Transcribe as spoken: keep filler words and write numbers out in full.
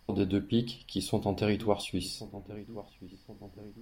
des deux pics qui sont en territoire suisse.